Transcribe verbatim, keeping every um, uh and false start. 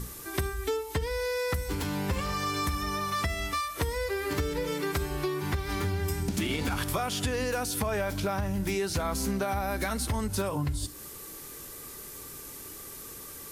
Die Nacht war still, das Feuer klein, wir saßen da ganz unter uns.